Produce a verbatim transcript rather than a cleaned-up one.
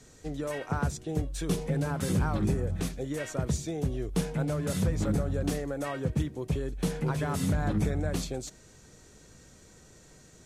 Yo, I scheme too, and I've been out here, and yes, I've seen you. I know your face, I know your name, and all your people, kid. I got mad connections.